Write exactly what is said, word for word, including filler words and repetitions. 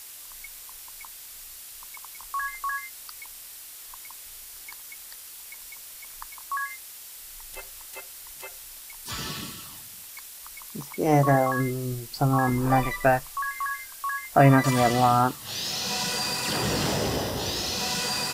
Yeah, um, some of my magic back. Probably not gonna be a lot.